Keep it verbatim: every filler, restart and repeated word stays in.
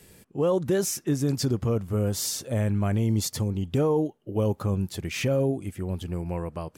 Well, this is Into the Podverse, and my name is Tony Doe. Welcome to the show. If you want to know more about